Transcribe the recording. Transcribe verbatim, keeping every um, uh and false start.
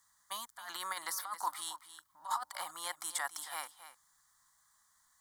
میں تعلیم نسواں کو بھی بہت اہمیت دی جاتی ہے۔